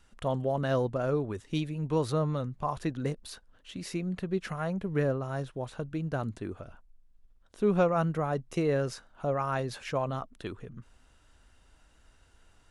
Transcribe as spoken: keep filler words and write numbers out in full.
On one elbow, with heaving bosom and parted lips, she seemed to be trying to realize what had been done to her. Through her undried tears, her eyes shone up to him.